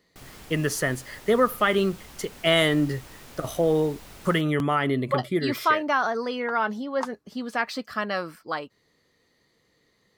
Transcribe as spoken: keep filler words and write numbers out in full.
in the sense they were fighting to end the whole putting your mind into computers. You shit. Find out later on he wasn't. He was actually kind of like